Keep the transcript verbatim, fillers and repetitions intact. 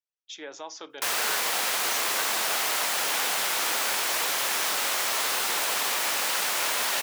She has also been